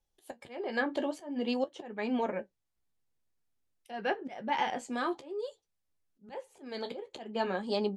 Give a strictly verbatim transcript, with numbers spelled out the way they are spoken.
فاكراه لان انا عملت له مثلا ري واتش أربعين مره، فببدا بقى اسمعه تاني بس من غير ترجمه، يعني